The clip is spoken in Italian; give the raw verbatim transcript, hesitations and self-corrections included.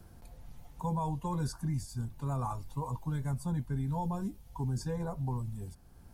Come autore scrisse, tra l'altro, alcune canzoni per i Nomadi come Sera bolognese.